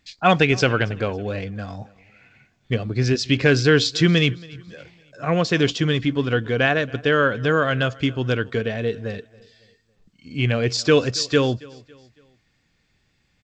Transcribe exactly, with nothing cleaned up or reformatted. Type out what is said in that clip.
I don't think it's ever going to go away. No, you know, because it's because there's too many. I don't want to say there's too many people that are good at it, but there are there are enough people that are good at it that, you know, it's still it's still